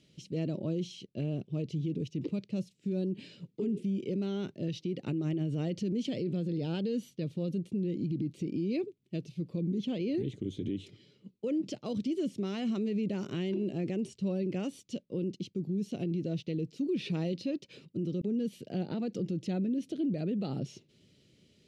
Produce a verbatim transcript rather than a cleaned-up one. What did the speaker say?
Ich werde euch äh, heute hier durch den Podcast führen und wie immer äh, steht an meiner Seite Michael Vassiliadis, der Vorsitzende I G B C E. Herzlich willkommen, Michael. Ich grüße dich. Und auch dieses Mal haben wir wieder einen äh, ganz tollen Gast und ich begrüße an dieser Stelle zugeschaltet unsere Bundesarbeits- und Sozialministerin Bärbel Baas.